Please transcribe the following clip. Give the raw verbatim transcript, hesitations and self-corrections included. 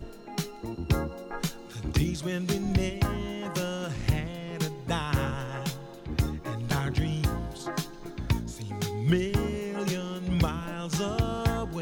The days when we never had a dime, and our dreams seemed a million miles away.